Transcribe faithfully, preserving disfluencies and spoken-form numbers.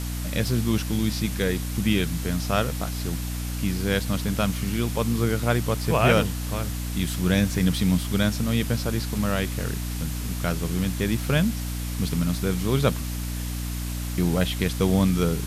essas duas que o Louis C K podia pensar, pá, se ele quiser, se nós tentarmos fugir, ele pode nos agarrar e pode ser claro, pior. Claro. E o segurança, ainda por cima um segurança, não ia pensar isso com Mariah Carey. Portanto, o caso obviamente que é diferente, mas também não se deve desvalorizar, porque eu acho que esta onda